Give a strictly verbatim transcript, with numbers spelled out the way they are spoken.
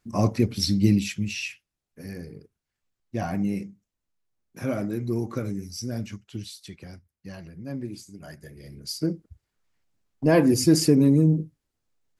altyapısı gelişmiş. E, yani herhalde Doğu Karadeniz'in en çok turist çeken yerlerinden birisidir Ayder Yaylası. Neredeyse senenin